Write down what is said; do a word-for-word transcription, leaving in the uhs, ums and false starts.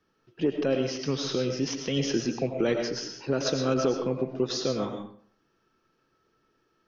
Interpretar instruções extensas e complexas relacionadas ao campo profissional.